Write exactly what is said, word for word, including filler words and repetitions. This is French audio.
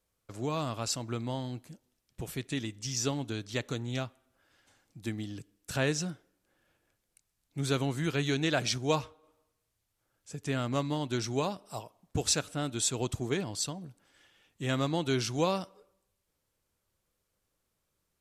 voix, un rassemblement pour fêter les dix ans de Diaconia deux mille treize, nous avons vu rayonner la joie. C'était un moment de joie, alors pour certains de se retrouver ensemble, et un moment de joie